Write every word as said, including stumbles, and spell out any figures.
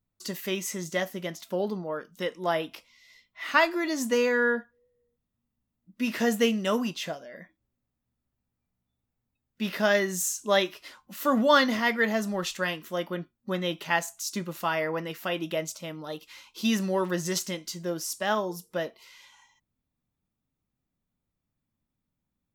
to face his death against Voldemort, that, like, Hagrid is there because they know each other. Because, like, for one, Hagrid has more strength. Like, when, when they cast Stupefy or when they fight against him, like, he's more resistant to those spells, but